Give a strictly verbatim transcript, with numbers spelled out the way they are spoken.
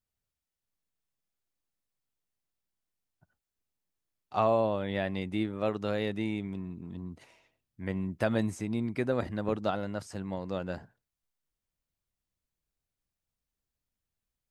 اه يعني دي برضه هي دي من من من ثمان سنين كده، واحنا برضه على نفس الموضوع ده.